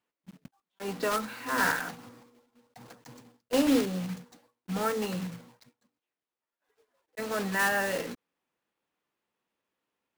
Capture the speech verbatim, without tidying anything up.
I don't have any money. Tengo nada de